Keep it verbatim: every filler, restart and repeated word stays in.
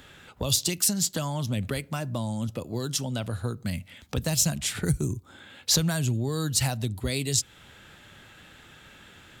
Well, sticks and stones may break my bones, but words will never hurt me. But that's not true. Sometimes words have the greatest